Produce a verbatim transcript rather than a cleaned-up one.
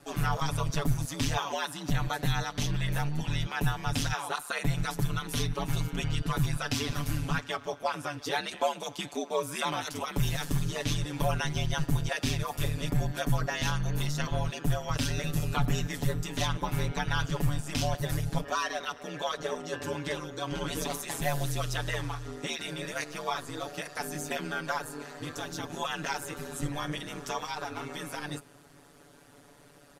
Unawaza uchaguzi ushamwazi njia mbadala kumlinda mkulima na mazao. Sasa Iringa tuna msitu afuspiki tuagiza China. Maki hapo kwanza njiani bongo kikubwa uzima. Tuambia tujiajiri mbona nyenya mkujiajiri. Okay nikupe boda yangu kisha unipe wazili. Ukabidhi vyeti vyangu angeka navyo mwezi moja. Niko pale na kungoja uje tuonge lugha moja. Sio sisemu sio Chadema hili niliweke wazi. Lokeka sisemu na ndazi nitachagua ndazi. Simwamini mtawala na mpinzani.